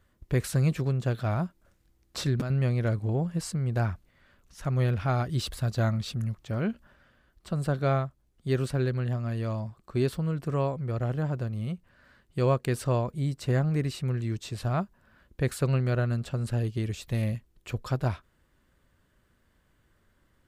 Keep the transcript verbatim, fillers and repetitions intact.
백성의 죽은 자가 칠만 명이라고 했습니다. 사무엘하 이십사 장 십육 절 천사가 예루살렘을 향하여 그의 손을 들어 멸하려 하더니 여호와께서 이 재앙 내리심을 뉘우치사 백성을 멸하는 천사에게 이르시되 족하다.